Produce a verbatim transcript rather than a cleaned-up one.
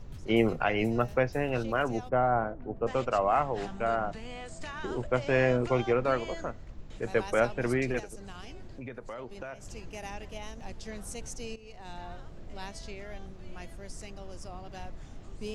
Y hay unos peces en el mar, busca, busca otro trabajo, busca, busca hacer cualquier otra cosa que te pueda servir y que te, y que te pueda gustar.